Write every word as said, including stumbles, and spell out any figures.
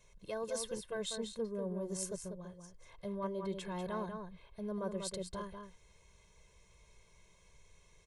The eldest went first into the room where the slipper was, and wanted to try it on, and the mother stood by.